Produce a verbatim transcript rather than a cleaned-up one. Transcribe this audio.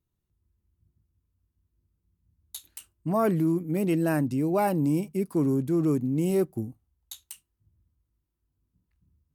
mọ́ọ̀lù maryland wà ní ìkòròdú road ní èkó